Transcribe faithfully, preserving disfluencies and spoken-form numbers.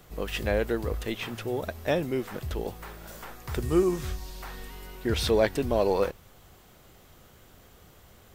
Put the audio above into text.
motion editor, rotation tool, and movement tool. To move your selected model